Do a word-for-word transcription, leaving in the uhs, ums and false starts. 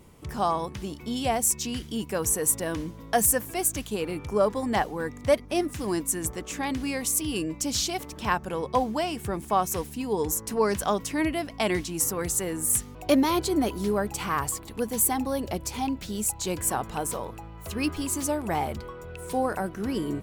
Call the E S G ecosystem, a sophisticated global network that influences the trend we are seeing to shift capital away from fossil fuels towards alternative energy sources. Imagine that you are tasked with assembling a ten-piece jigsaw puzzle. Three pieces are red, four are green,